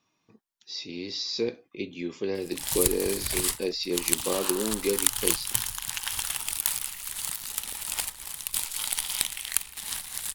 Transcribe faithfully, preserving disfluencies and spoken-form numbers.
Seg-s i d-yufrar deg warraz n Asya Ǧebṛa d wungal ifazen.